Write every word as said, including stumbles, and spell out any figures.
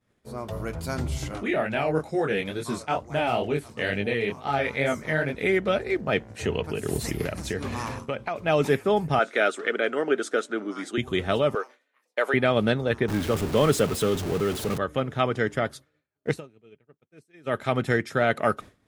Of retention. We are now recording, and this is Out Now with Aaron and Abe. I am Aaron and Abe. Uh, Abe might show up later. We'll see what happens here. But Out Now is a film podcast where Abe and I normally discuss new movies weekly. However, every now and then we like to do special bonus episodes, whether it's one of our fun commentary tracks or something completely different. But this is our commentary track, our